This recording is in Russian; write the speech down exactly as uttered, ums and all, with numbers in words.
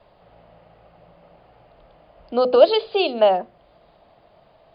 ну тоже сильная